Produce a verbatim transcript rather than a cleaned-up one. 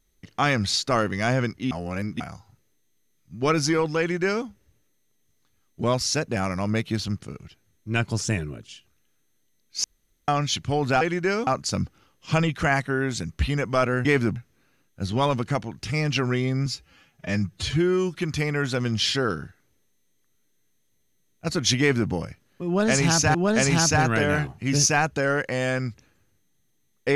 I am starving. I haven't eaten one in a while. What does the old lady do? Well, sit down and I'll make you some food. Knuckle sandwich. Sit down. She pulls out, lady do? out some honey crackers and peanut butter. Gave them as well as a couple tangerines and two containers of Ensure. That's what she gave the boy. What is happening? What is happening right now? He sat there and